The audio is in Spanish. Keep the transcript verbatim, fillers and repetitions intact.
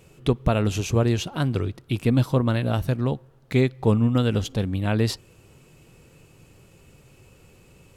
para los usuarios Android. Y qué mejor manera de hacerlo que con uno de los terminales